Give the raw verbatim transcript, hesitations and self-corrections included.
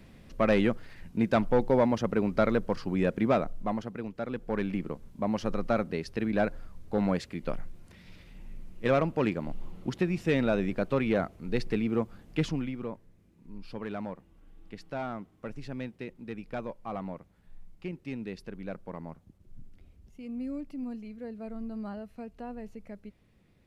Para ello, ni tampoco vamos a preguntarle por su vida privada, vamos a preguntarle por el libro, vamos a tratar de Esther Vilar como escritora. El varón polígamo. Usted dice en la dedicatoria de este libro que es un libro sobre el amor, que está precisamente dedicado al amor. ¿Qué entiende Esther Vilar por amor? Sí, en mi último libro, El varón domado, faltaba ese capítulo